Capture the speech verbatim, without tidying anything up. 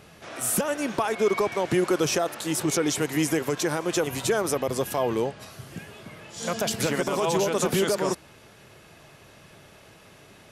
Zanim Bajdur kopnął piłkę do siatki, słyszeliśmy gwizdek Wojciecha Mycia. Nie widziałem za bardzo faulu. No też mi się wydawało, chodziło o to, że piłka...